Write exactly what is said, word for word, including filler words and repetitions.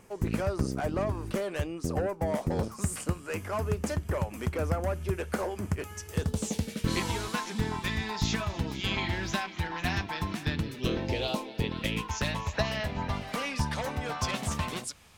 Because I love cannons or balls, they call me Titcomb because I want you to comb your tits. If you listen to this show years after it happened, then look it up, it made sense then. Please comb your tits. It's